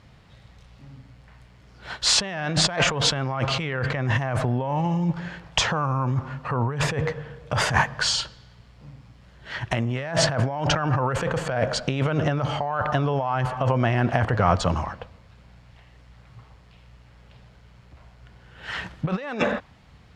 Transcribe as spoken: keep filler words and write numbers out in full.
Sin, sexual sin like here, can have long-term horrific effects. And yes, have long-term horrific effects even in the heart and the life of a man after God's own heart. But then,